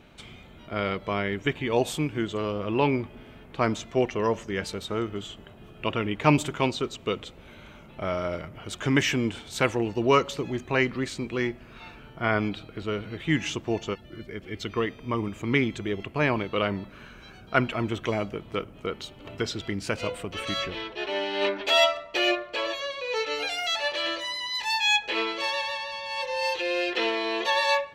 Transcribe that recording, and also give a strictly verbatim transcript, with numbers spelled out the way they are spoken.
uh, by Vicky Olsen, who's a, a long-time supporter of the S S O, who's not only comes to concerts, but uh, has commissioned several of the works that we've played recently, and is a, a huge supporter. It, it, it's a great moment for me to be able to play on it, but I'm, I'm, I'm just glad that, that, that this has been set up for the future.